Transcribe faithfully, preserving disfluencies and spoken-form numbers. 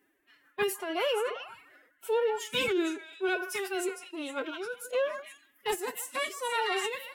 Beste Lesen vor dem Spiegel oder beziehungsweise, nee, warte, was ist das? Er sitzt durch so eine